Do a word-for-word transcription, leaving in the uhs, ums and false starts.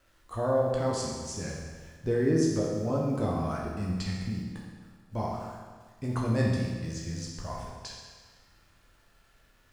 Carl Towson said, "There is but one God in technique, Bach. In Clementi is his prophet."